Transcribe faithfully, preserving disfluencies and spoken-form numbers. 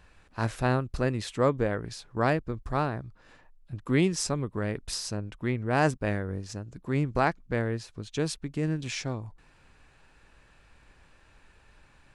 I found plenty strawberries, ripe and prime, and green summer grapes, and green raspberries, and the green blackberries was just beginning to show.